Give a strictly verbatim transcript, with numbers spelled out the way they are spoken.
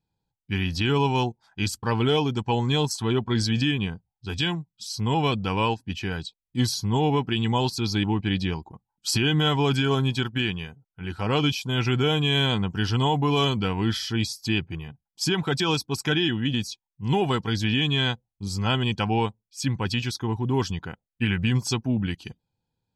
Переделывал, исправлял и дополнял свое произведение, затем снова отдавал в печать и снова принимался за его переделку. Всеми овладело нетерпение, лихорадочное ожидание напряжено было до высшей степени. Всем хотелось поскорее увидеть новое произведение знамени того симпатического художника и любимца публики.